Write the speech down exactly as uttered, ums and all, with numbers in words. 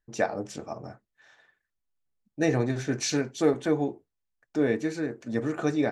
假的脂肪的，那种就是吃最最后，对，就是也不是科技感。